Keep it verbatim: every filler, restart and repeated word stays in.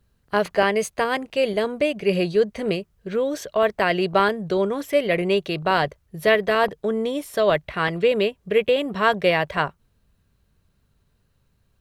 अफ़गानिस्तान के लंबे गृहयुद्ध में रूस और तालिबान दोनों से लड़ने के बाद ज़रदाद उन्नीस सौ अट्ठानवे में ब्रिटेन भाग गया था।